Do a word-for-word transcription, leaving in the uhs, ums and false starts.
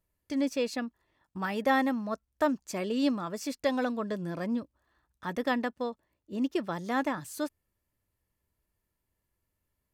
ത്തിന് ശേഷം മൈതാനം മൊത്തം ചെളിയും അവശിഷ്ടങ്ങളും കൊണ്ട് നിറഞ്ഞു. അത് കണ്ടപ്പോ എനിക്ക് വല്ലാതെ അസ്വ